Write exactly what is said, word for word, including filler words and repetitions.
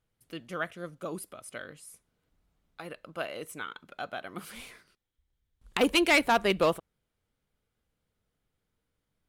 the director of Ghostbusters. I, but it's not a better movie. I think I thought they'd both